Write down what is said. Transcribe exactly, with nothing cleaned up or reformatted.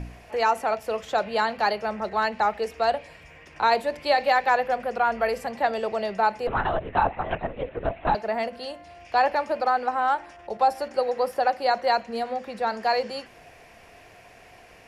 यातायात सड़क सुरक्षा अभियान कार्यक्रम भगवान टॉकीज पर आयोजित किया गया। कार्यक्रम के दौरान बड़ी संख्या में लोगों ने भारतीय मानवाधिकार संगठन की सदस्यता ग्रहण की। कार्यक्रम के दौरान वहां उपस्थित लोगों को सड़क यातायात नियमों की जानकारी दी।